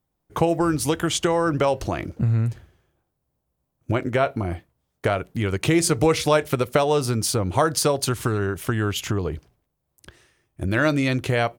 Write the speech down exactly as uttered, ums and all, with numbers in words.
Colburn's Liquor Store in Belle Plaine. Mm-hmm. Went and got my got you know the case of Busch Light for the fellas and some hard seltzer for for yours truly. And there on the end cap,